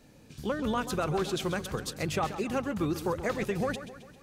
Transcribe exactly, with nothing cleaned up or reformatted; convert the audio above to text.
Learn lots about horses from experts and shop eight hundred booths for everything horse.